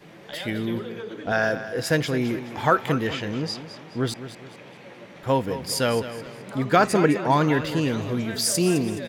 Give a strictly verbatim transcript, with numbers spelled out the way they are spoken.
to uh, essentially heart conditions, res- COVID. So you've got somebody on your team who you've seen